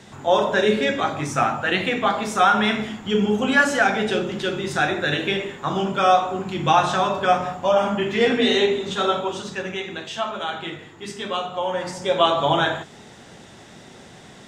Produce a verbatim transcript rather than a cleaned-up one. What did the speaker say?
और तरीके पाकिस्तान तरीके पाकिस्तान में ये मुगलिया से आगे चलती चलती सारी तरीके हम उनका उनकी बादशाहत का और हम डिटेल में एक इंशाल्लाह कोशिश करेंगे एक नक्शा बना के इसके बाद कौन है इसके बाद कौन है।